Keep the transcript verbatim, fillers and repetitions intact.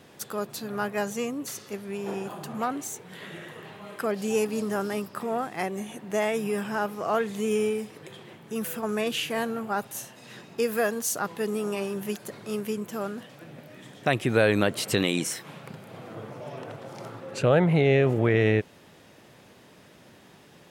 It's got magazines every two months called the Evidon Echo, and there you have all the information, what events happening in, Vit- in Vinton. Thank you very much, Denise. So I'm here with